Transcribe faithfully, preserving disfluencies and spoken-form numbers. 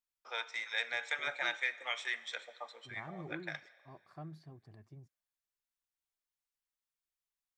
وتلاتين لأن الفيلم ده كان ألفين اتنين وعشرين مش ألفين خمسة يا وعشرين عم هو ده قُل كان س آه خمسة وتلاتين س